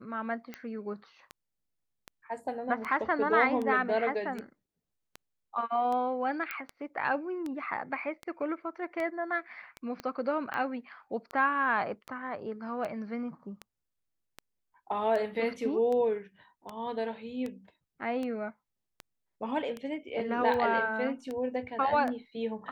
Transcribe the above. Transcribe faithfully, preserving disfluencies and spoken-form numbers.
ما عملتش ريواتش، حاسه ان انا بس حاسه ان انا عايزه اعمل، حاسه ان اه وانا حسيت قوي، ح- بحس كل فتره كده ان انا مفتقداهم قوي. وبتاع بتاع ايه اللي هو انفينيتي، اه انفينيتي شفتيه؟ وور، اه ده رهيب. ايوه، ما هو الانفينيتي اللي لا هو الانفينيتي وور ده كان هو انهي فيهم؟